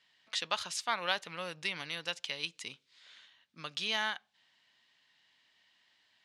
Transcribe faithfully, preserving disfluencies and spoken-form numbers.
כשבא חשפן, אולי אתם לא יודעים, אני יודעת כי הייתי, מגיע